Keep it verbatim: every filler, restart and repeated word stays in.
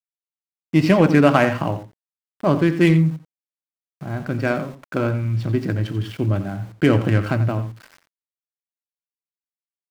以前我觉得还好，但我最近啊更加跟兄弟姐妹出出门啊，被我朋友看到。